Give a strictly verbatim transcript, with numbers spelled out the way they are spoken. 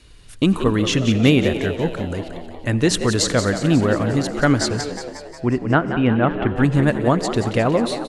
Inquiry should be made after Vulcan Lake, and this were discovered anywhere on his premises. Would it not be enough to bring him at once to the gallows?